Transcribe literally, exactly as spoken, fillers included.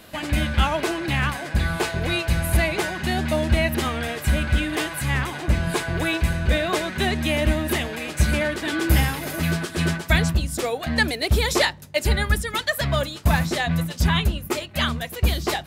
Dominican chef, itinerant restaurant, that's a Boricua chef. It's a Chinese takedown, Mexican chef,